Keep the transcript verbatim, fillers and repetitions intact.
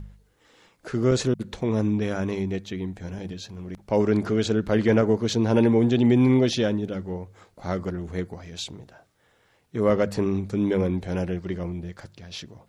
그것을 통한 내 안의 내적인 변화에 대해서는 우리 바울은 그것을 발견하고 그것은 하나님을 온전히 믿는 것이 아니라고 과거를 회고하였습니다. 이와 같은 분명한 변화를 우리 가운데 갖게 하시고